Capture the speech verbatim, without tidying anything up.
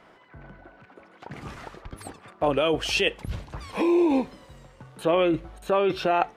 Oh no, shit. Sorry, sorry chat.